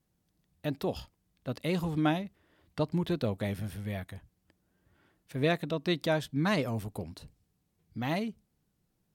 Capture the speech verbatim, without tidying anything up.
En toch, dat ego van mij, dat moet het ook even verwerken. Verwerken dat dit juist mij overkomt. Mij?